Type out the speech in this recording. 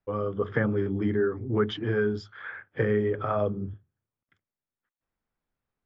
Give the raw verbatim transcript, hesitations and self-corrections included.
of a family leader, which is a um,